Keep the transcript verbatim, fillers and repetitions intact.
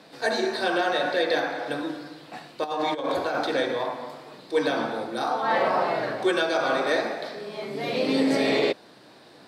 အဲ့ဒီအခမ်းအနားနဲ့တိုက်တာနှစ်ခုပေါင်းပြီးတော့ဖတ်တာဖြစ်လိုက်တော့ပွင့်တာမဟုတ်လားပွင့်တာကဘာလဲလဲ